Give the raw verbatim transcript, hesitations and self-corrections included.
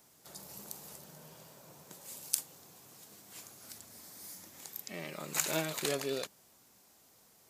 And on the back we have the